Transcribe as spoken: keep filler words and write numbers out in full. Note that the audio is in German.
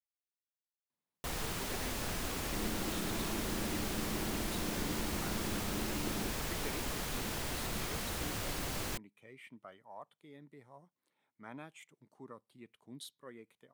Communication by Art GmbH managt und kuratiert Kunstprojekte